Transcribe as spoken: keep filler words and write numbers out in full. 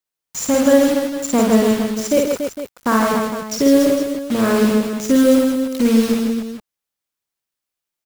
seven seven six five two nine two three.